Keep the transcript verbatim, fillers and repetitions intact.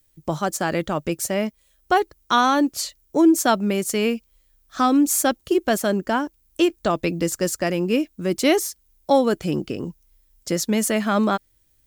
बहुत सारे टॉपिक्स हैं, बट आज उन सब में से हम सबकी पसंद का एक टॉपिक डिस्कस करेंगे, विच इज ओवरथिंकिंग, जिसमें से हम